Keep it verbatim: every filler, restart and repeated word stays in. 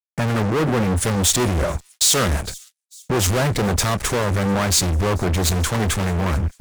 and an award-winning film studio, Surrent, was ranked in the top twelve N Y C brokerages in twenty twenty-one.